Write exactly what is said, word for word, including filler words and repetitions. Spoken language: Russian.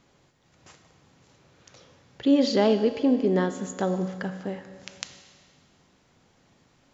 Приезжай, выпьем вина за столом в кафе.